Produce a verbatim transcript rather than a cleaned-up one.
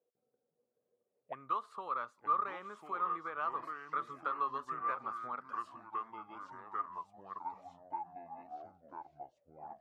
En dos horas, en los rehenes horas, fueron liberados, rehenes resultando fueron dos liberados, internas muertas. Resultando dos internas muertas.